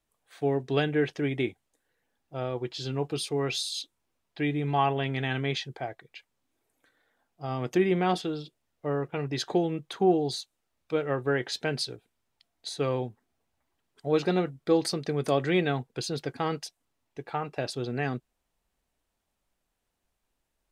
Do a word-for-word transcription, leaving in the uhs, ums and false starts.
for Blender three D, uh, which is an open source three D modeling and animation package. Uh, three D mouses are kind of these cool tools, but are very expensive. So I was going to build something with Arduino, but since the con the contest was announced,